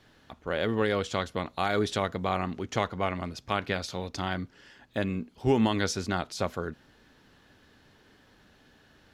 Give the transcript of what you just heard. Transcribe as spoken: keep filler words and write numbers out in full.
Right. Everybody always talks about them. I always talk about them. We talk about them on this podcast all the time. And who among us has not suffered?